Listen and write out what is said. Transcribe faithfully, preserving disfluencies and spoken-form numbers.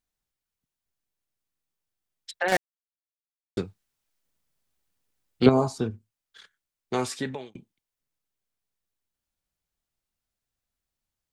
Certo. Nossa, nossa, que bom.